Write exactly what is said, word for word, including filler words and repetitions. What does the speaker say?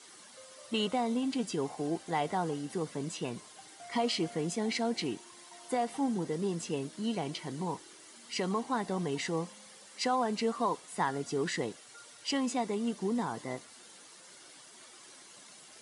李旦拎着酒壶来到了一座坟前，开始焚香烧纸，在父母的面前依然沉默，什么话都没说。烧完之后洒了酒水，剩下的一股脑的